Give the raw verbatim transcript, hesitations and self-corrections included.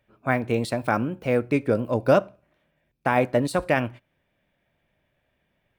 hoàn thiện sản phẩm theo tiêu chuẩn ô cốp. Tại tỉnh Sóc Trăng,